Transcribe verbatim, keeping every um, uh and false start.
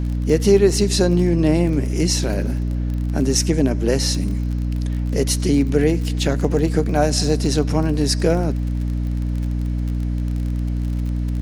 Yet he receives a new name, Israel, and is given a blessing. At daybreak, Jacob recognizes that his opponent is God.